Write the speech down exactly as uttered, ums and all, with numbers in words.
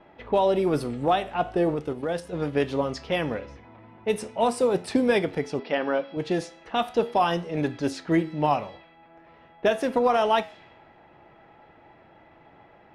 Quality was right up there with the rest of Avigilon's cameras. It's also a two megapixel camera, which is tough to find in the discrete model. That's it for what I like.